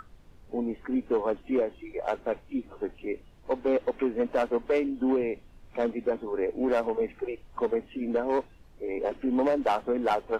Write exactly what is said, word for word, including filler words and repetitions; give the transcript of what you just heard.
un iscritto qualsiasi al partito, perché ho, be- ho presentato ben due candidature, una come, iscritto, come sindaco eh, al primo mandato e l'altra